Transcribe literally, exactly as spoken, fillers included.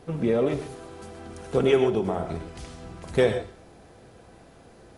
Bijeli? To nije vudu magija. Ok?